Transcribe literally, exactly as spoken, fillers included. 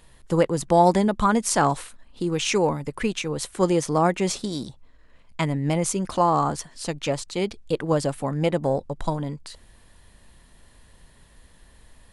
Though it was balding upon itself, he was sure the creature was fully as large as he, and the menacing claws suggested it was a formidable opponent.